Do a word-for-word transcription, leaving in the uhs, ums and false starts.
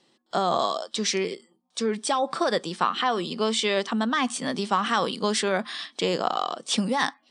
呃，就是就是教课的地方，还有一个是他们卖琴的地方，还有一个是这个庭院。